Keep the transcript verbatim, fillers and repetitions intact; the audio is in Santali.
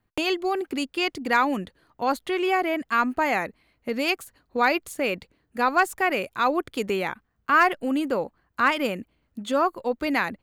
ᱢᱮᱞᱵᱳᱨᱱ ᱠᱨᱤᱠᱮᱴ ᱜᱨᱟᱣᱩᱱᱰ ᱚᱥᱴᱨᱮᱞᱤᱭᱟ ᱨᱮᱱ ᱟᱢᱯᱟᱭᱟᱨ ᱨᱮᱠᱥ ᱦᱳᱣᱟᱤᱴᱦᱮᱰ ᱜᱟᱣᱟᱥᱠᱟᱨᱮ ᱟᱣᱩᱴ ᱠᱮᱫᱮᱭᱟ ᱟᱨ ᱩᱱᱤ ᱫᱚ ᱟᱡ ᱨᱮᱱ ᱡᱚᱜᱽᱼᱳᱯᱮᱱᱟᱨ